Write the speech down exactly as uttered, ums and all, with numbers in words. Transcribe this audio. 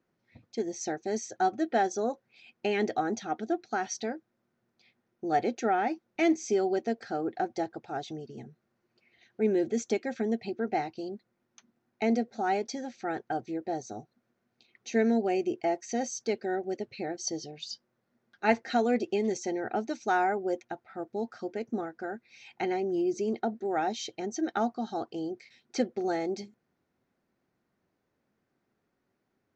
to the surface of the bezel and on top of the plaster. Let it dry and seal with a coat of decoupage medium. Remove the sticker from the paper backing and apply it to the front of your bezel. Trim away the excess sticker with a pair of scissors. I've colored in the center of the flower with a purple Copic marker, and I'm using a brush and some alcohol ink to blend